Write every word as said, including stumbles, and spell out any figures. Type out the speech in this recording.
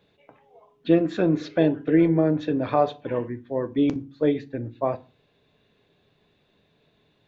Jensen spent three months in the hospital before being placed in foster care.